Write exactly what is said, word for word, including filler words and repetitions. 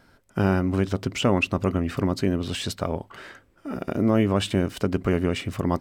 Mówię, dla ty przełącz na program informacyjny, bo coś się stało. No i właśnie wtedy pojawiła się informacja,